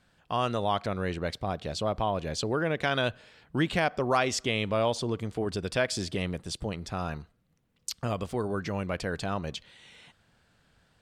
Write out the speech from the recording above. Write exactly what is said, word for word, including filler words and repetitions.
on the Locked On Razorbacks podcast. So I apologize. So we're going to kind of recap the Rice game, but also looking forward to the Texas game at this point in time uh, before we're joined by Tara Talmadge.